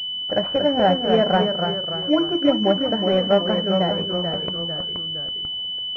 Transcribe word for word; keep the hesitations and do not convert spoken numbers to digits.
trajeron a la Tierra múltiples muestras de rocas lunares.